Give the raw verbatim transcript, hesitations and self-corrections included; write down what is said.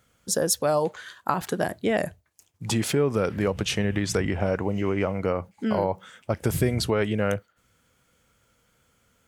as well after that, yeah. Do you feel that the opportunities that you had when you were younger mm. or like the things where, you know,